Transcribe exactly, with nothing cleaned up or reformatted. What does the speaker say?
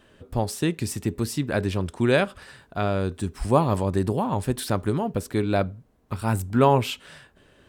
penser que c'était possible à des gens de couleur euh, de pouvoir avoir des droits, en fait, tout simplement, parce que la race blanche